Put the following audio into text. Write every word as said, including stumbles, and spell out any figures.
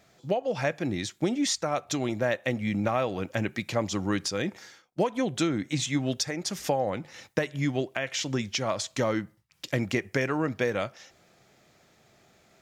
what will happen is when you start doing that and you nail it and it becomes a routine, what you'll do is you will tend to find that you will actually just go and get better and better